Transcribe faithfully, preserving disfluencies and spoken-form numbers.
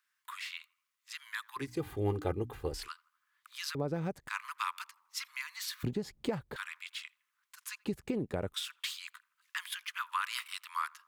खुशी ज मे कोर ऐ फोन करनुक फैसला यह वजाहत करने बाबत ज मेानिस फ्रिजस क्या खराबी छ तो ज किथ कन करक सु ठीक अम सु मे वारिया एतमाद।